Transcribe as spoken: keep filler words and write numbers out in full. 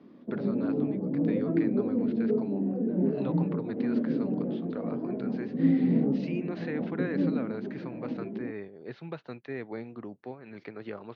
personas, lo único que te digo que no me gusta es como lo comprometidos que son con su trabajo. Entonces, sí, no sé, fuera de eso, la verdad es que son bastante, es un bastante buen grupo en el que nos llevamos